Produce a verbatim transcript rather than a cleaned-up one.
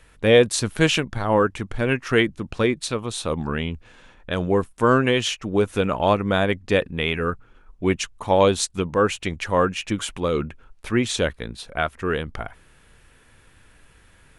They had sufficient power to penetrate the plates of a submarine and were furnished with an automatic detonator which caused the bursting charge to explode three seconds after impact.